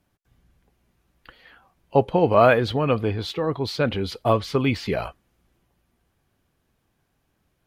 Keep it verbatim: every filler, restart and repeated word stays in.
Opava is one of the historical centers of Silesia.